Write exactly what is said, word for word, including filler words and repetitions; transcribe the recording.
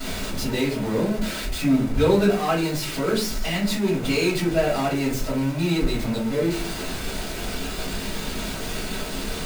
today's world to build an audience first and to engage with that audience immediately from the very